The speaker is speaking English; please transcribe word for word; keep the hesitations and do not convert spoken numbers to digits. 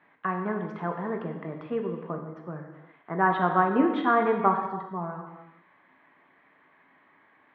I noticed how elegant their table appointments were, and I shall buy new china in Boston to morrow."